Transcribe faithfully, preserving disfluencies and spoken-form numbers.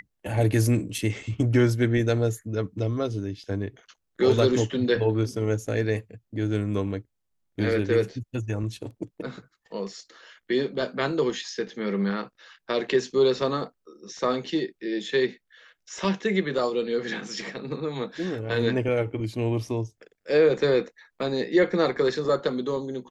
herkesin şey göz bebeği demez dem- denmez de işte hani Gözler odak noktasında üstünde. oluyorsun vesaire göz önünde olmak. Göz Evet, bebeği evet. biraz yanlış oldu. Olsun. Ben, ben ben de hoş hissetmiyorum ya. Herkes böyle sana sanki e, şey sahte gibi davranıyor birazcık, anladın mı? Değil mi? Yani Hani ne kadar arkadaşın olursa olsun. evet, evet. Hani yakın arkadaşın zaten bir doğum günü